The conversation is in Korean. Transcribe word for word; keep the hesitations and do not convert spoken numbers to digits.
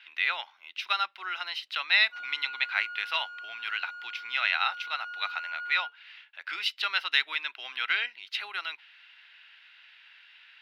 인데요. 추가 납부를 하는 시점에 국민연금에 가입돼서 보험료를 납부 중이어야 추가 납부가 가능하고요. 그 시점에서 내고 있는 보험료를 채우려는